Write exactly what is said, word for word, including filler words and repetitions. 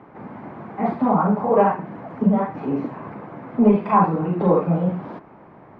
E sto ancora in attesa. Nel caso ritorni,